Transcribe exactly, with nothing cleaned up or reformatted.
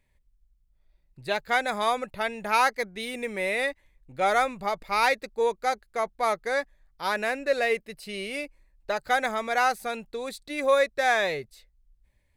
जखन हम ठंढाक दिनमे गरम भफाइत कोकक कपक आनन्द लैत छी तखन हमरा संतुष्टि होइत अछि।